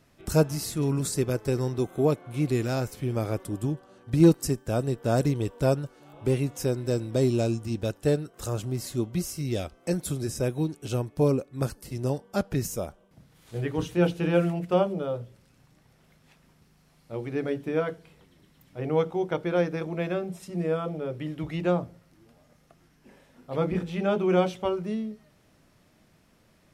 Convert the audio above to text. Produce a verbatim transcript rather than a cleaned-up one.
Tradizio luze baten ondokoak girela azpimarratu du, bihotzetan eta harimetan berritzen den bailaldi baten transmisio bizia. Entzun dezagun Jean-Paul Martinon apesa. Mendeko uste astelean untan, aurride maiteak, Ainoako kapera edergunenan zinean bildu gira. Ama Virgina duela aspaldi,